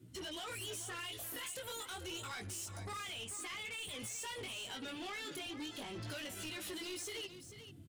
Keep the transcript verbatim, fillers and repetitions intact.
to the Lower East Side Festival of the Arts, Friday, Saturday, and Sunday of Memorial Day weekend. Go to Theater for the New City.